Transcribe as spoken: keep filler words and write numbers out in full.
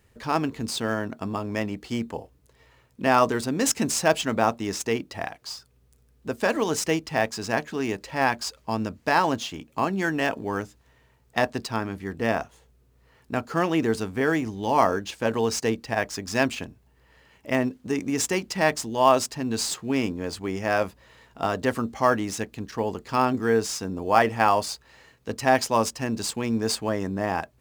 common concern among many people. Now, there's a misconception about the estate tax. The federal estate tax is actually a tax on the balance sheet, on your net worth at the time of your death. Now, currently there's a very large federal estate tax exemption. And the, the estate tax laws tend to swing as we have uh, different parties that control the Congress and the White House. The tax laws tend to swing this way and that.